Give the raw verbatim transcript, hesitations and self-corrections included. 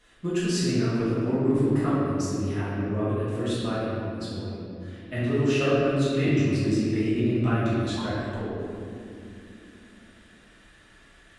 Butch was sitting up with a more rueful countenance than he had when Robin had first spied on him this morning, and little sharp-nosed Pinch was busy bathing and binding his cracked poll.